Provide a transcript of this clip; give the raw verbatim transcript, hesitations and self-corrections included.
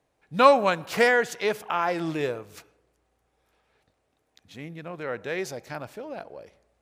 No one cares if I live. Gene, you know, there are days I kind of feel that way.